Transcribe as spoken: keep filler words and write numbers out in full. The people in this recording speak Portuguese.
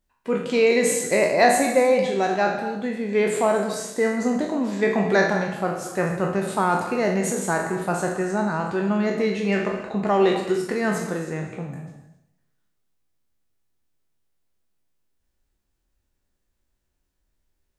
Porque eles, é, essa ideia de largar tudo e viver fora do sistema, não tem como viver completamente fora do sistema, tanto é fato que é necessário que ele faça artesanato, ele não ia ter dinheiro para comprar o leite das crianças, por exemplo, né?